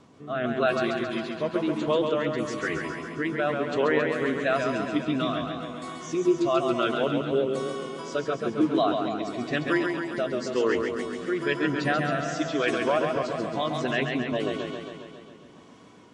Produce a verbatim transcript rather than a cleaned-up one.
I am glad to introduce property twelve Dorrington Street, Greenvale, Victoria three thousand fifty-nine. Single title, no body port. Soak up the good life in this contemporary, double-story, three-bedroom townhouse situated right across from Ponds and Aiken College.